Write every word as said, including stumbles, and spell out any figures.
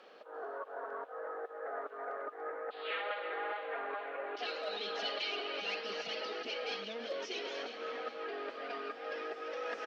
Like a psychopath lunatic.